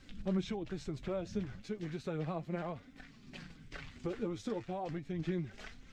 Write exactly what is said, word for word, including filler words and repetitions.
I'm a short distance person, it took me just over half an hour, but there was still a part of me thinking,